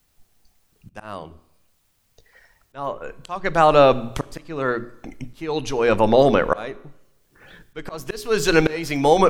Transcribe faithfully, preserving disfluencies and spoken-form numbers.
Down. Now, talk about a particular killjoy of a moment, right? Because this was an amazing moment